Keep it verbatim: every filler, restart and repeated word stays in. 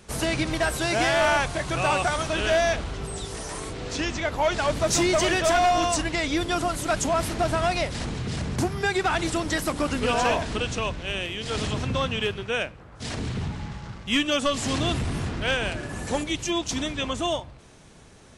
쐐기입니다. 쐐기. 네, 팩토리 당하면서 이제 지지가 거의 나왔다. 지지를 잡아 못 치는 게 이윤열 선수가 좋았었던 상황이 분명히 많이 존재했었거든요. 그렇죠. 그렇죠. 예, 이윤열 선수 한동안 유리했는데 이윤열 선수는 예, 경기 쭉 진행되면서